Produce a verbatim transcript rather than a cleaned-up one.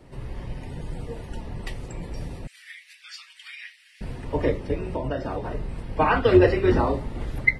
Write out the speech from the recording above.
OK， 請放低手係。反對嘅請舉手。